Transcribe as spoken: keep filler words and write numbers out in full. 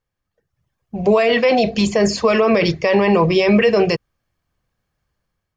Vuelven y pisan suelo americano en noviembre, donde